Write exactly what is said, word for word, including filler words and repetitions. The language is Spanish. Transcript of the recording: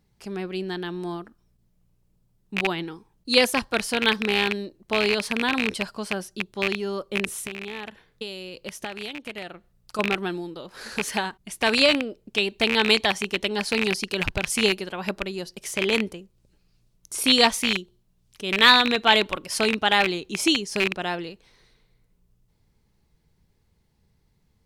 que me brindan amor bueno. Y esas personas me han podido sanar muchas cosas y podido enseñar que está bien querer comerme el mundo. O sea, está bien que tenga metas y que tenga sueños y que los persiga y que trabaje por ellos. Excelente. Siga así. Que nada me pare porque soy imparable. Y sí, soy imparable.